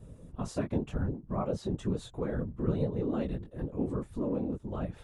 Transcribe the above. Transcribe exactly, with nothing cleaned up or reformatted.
A second turn brought us into a square brilliantly lighted and overflowing with life.